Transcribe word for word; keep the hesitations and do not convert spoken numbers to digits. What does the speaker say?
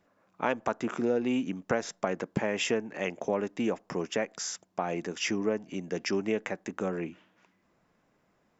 I am particularly impressed by the passion and quality of projects by the children in the junior category.